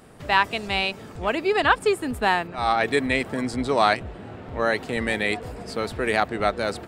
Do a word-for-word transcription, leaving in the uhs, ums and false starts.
Back in May. What have you been up to since then? Uh, I did Nathan's in July, where I came in eighth, so I was pretty happy about that.